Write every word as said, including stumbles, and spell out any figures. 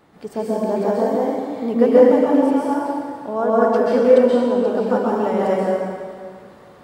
के साथ निकला जाता है, निकल जाता है पानी के साथ और बहुत छोटे बच्चों को नदी का पानी पिलाया जाता है।